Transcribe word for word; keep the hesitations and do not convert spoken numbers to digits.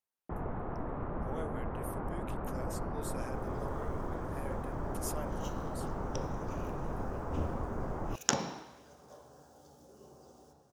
However, the Fubuki class also had a lower inherited design problems.